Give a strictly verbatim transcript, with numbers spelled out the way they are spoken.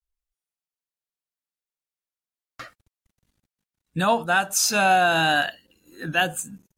No, that's uh, that's